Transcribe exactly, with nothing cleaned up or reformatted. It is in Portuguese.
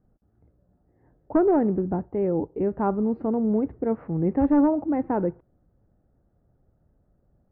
Quando o ônibus bateu, eu estava num sono muito profundo. Então já vamos começar daqui.